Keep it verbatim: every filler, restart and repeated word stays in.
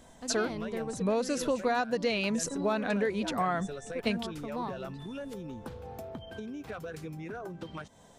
Again, there was Moses will grab the dames, one under each arm. Thank you.